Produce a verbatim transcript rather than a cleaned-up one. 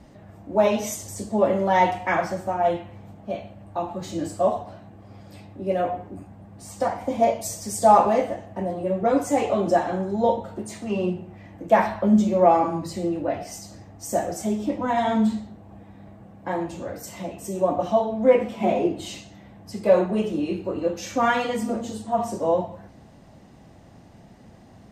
Waist, supporting leg, outer thigh, hip are pushing us up. You're going to stack the hips to start with, and then you're going to rotate under and look between the gap under your arm and between your waist. So take it round and rotate. So you want the whole rib cage to go with you, but you're trying as much as possible